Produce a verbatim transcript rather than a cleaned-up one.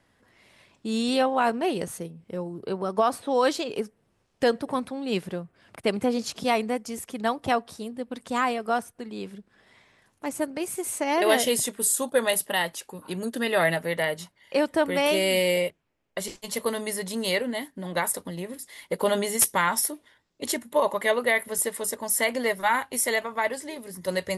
E eu amei, assim. Eu, eu gosto hoje eu- tanto quanto um livro. Porque tem muita gente que ainda diz que não quer o Kindle porque, ah, eu gosto do livro. Mas sendo bem Eu sincera, achei esse tipo super mais prático e muito melhor, na verdade. eu também. Porque a gente economiza dinheiro, né? Não gasta com livros, economiza espaço. E, tipo, pô, qualquer lugar que você for, você consegue levar e você leva vários livros. Então,